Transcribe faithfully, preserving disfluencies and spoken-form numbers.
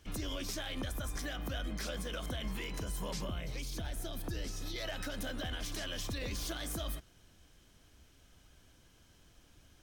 Sieh ruhig ein, dass das knapp werden könnte, doch dein Weg ist vorbei. Ich scheiß auf dich, jeder könnte an deiner Stelle stehen. Ich scheiß auf